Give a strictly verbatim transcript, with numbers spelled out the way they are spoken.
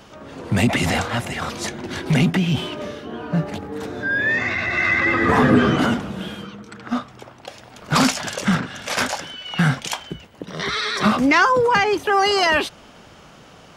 Maybe they'll have the answer. Maybe. No way through here!